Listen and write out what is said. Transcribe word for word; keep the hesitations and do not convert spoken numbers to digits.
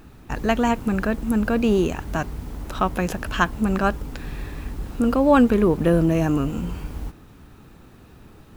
แรกๆมันก็มันก็ดีอ่ะแต่พอไปสักพักมันก็มันก็วนไปลูปเดิมเลยอะมึง